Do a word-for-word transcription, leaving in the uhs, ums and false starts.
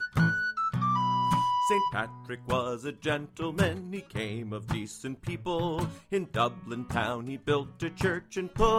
Saint Patrick was a gentleman, he came of decent people. In Dublin town he built a church and put